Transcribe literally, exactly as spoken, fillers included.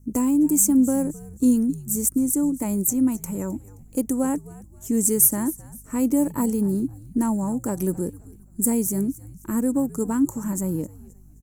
दाइन दिसेम्बर इं जिस्निजौ दाइनजि मायथाइयाव, एडवार्ड ह्युजेसआ हायदर आलीनि नाउआव गाग्लोबो, जायजों आरोबाव गोबां खहा जायो।